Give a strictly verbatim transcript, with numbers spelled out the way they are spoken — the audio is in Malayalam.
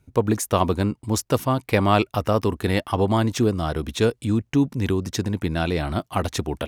റിപ്പബ്ലിക് സ്ഥാപകൻ മുസ്തഫ കെമാൽ അതാതുർക്കിനെ അപമാനിച്ചുവെന്നാരോപിച്ച് യൂട്യൂബ് നിരോധിച്ചതിന് പിന്നാലെയാണ് അടച്ചുപൂട്ടൽ.